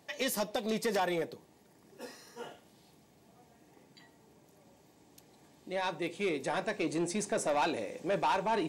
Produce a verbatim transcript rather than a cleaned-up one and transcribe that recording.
इस हद तक नीचे जा रही हैं तो नहीं। आप देखिए, जहां तक एजेंसीज का सवाल है, मैं बार बार